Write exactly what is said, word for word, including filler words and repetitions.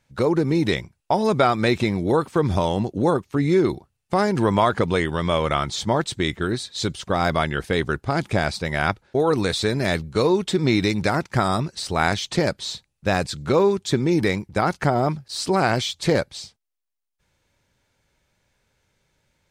GoToMeeting, all about making work from home work for you. Find Remarkably Remote on smart speakers, subscribe on your favorite podcasting app, or listen at gotomeeting.com slash tips. That's gotomeeting.com slash tips.